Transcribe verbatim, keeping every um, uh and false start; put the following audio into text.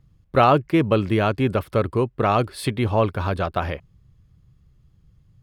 Prague کے بلدیاتی دفتر کو پراگ سٹی ہال کہا جاتا ہے۔